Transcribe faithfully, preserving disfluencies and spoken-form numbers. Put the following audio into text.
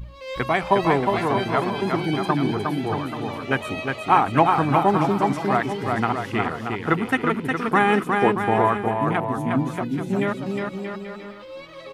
If I hover over something, I don't think it's going to tell me what it's for. Let's see. Let's see. Ah, no criminal functions, correct, not here. But if we take a look at the transport bar, we have this new section here.